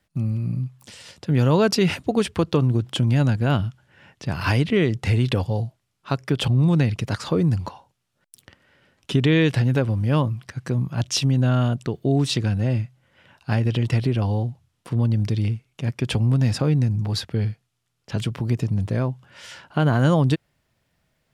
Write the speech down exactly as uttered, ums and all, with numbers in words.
음, 좀 여러 가지 해보고 싶었던 것 중에 하나가 이제 아이를 데리러 학교 정문에 이렇게 딱 서 있는 거. 길을 다니다 보면 가끔 아침이나 또 오후 시간에 아이들을 데리러 부모님들이 학교 정문에 서 있는 모습을 자주 보게 됐는데요. 아, 나는 언제